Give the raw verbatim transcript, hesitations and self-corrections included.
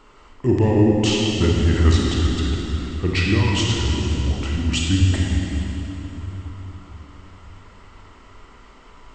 About... Then he hesitated, and she asked him what he was thinking.